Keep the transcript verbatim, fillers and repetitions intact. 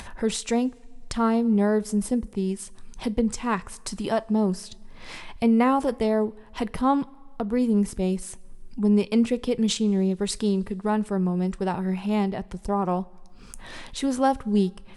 Her strength, time, nerves, and sympathies had been taxed to the utmost, and now that there had come a breathing space, when the intricate machinery of her scheme could run for a moment without her hand at the throttle, she was left weak